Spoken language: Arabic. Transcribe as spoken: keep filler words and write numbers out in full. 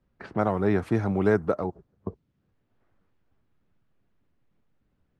كمال عليا فيها مولات بقى و...